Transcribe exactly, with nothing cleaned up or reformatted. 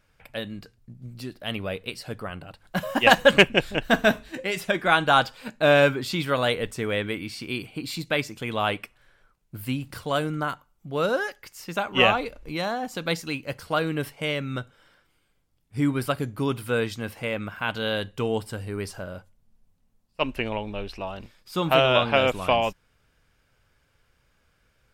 And just, anyway, it's her granddad. Yeah, it's her granddad. Um, she's related to him. It, she, he, she's basically like the clone that worked. Is that right? Yeah. yeah. So basically, a clone of him, who was like a good version of him, had a daughter who is her. Something along those lines. Something her, along her those lines. Father